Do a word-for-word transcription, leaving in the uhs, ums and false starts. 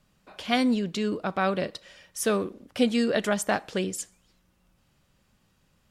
can you do about it? So can you address that, please?